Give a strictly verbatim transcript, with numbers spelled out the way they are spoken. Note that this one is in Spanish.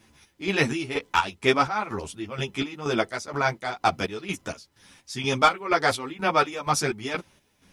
Y les dije, hay que bajarlos, dijo el inquilino de la Casa Blanca a periodistas. Sin embargo, la gasolina valía más el viernes